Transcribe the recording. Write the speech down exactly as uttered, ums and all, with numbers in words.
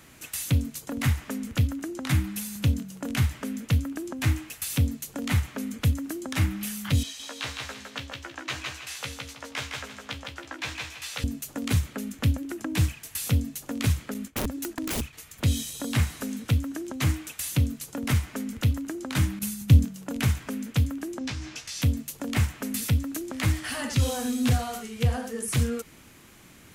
I joined all the others who